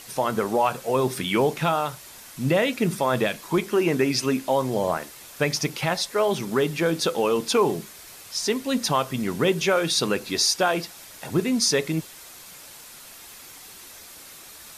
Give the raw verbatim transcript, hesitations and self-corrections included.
Find the right oil for your car? Now you can find out quickly and easily online thanks to Castrol's Rego to Oil tool. Simply type in your Rego, select your state, and within seconds